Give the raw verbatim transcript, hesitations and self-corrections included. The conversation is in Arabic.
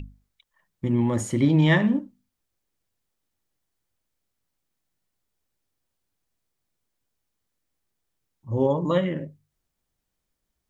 من الممثلين يعني. هو والله